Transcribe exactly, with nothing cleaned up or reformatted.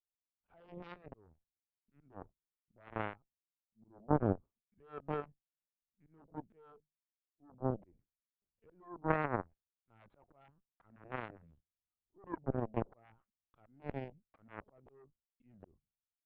ahịhịa ndụ ndụ gbara gburugburu n'ebe nnukwute ugwu dị elu ugwu ahụ na-achakwa anụnụ anụnụ urukpuru dịkwa ka mmiri ọ na-akwado izo